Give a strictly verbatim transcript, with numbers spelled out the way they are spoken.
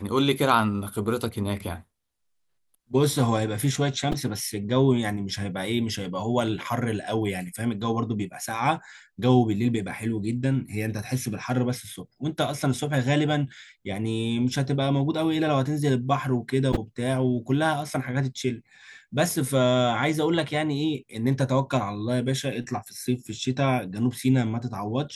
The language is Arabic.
يعني قول لي كده عن خبرتك هناك يعني. بص، هو هيبقى فيه شوية شمس، بس الجو يعني مش هيبقى ايه مش هيبقى هو الحر القوي، يعني فاهم. الجو برضو بيبقى ساقعة. جو بالليل بيبقى حلو جدا. هي انت هتحس بالحر بس الصبح، وانت اصلا الصبح غالبا يعني مش هتبقى موجود قوي الا لو هتنزل البحر وكده وبتاع، وكلها اصلا حاجات تشيل. بس فعايز اقول لك يعني ايه، ان انت توكل على الله يا باشا، اطلع في الصيف في الشتاء. جنوب سيناء ما تتعوضش.